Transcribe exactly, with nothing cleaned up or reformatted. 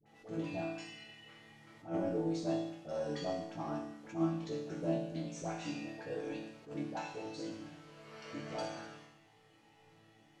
putting up. I remember we spent a long time trying to prevent any thrashing occurring, putting backwards and things like that.